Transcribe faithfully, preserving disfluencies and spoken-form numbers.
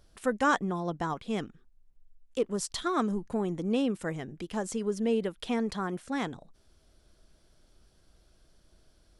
forgotten all about him. It was Tom who coined the name for him because he was made of Canton flannel.